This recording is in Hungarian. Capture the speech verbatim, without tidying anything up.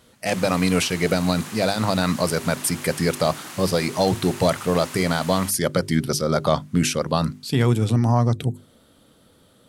ebben a minőségében van jelen, hanem azért, mert cikket írt a hazai autóparkról a témában. Szia Peti, üdvözöllek a műsorban. Szia, üdvözlöm a hallgatók.